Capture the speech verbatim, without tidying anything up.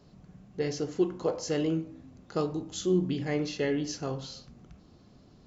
There IS A Food Court Selling Kalguksu behind Sherry's House